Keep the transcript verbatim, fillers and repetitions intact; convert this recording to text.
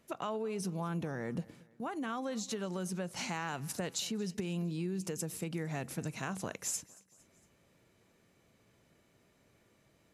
I've always wondered, what knowledge did Elizabeth have that she was being used as a figurehead for the Catholics?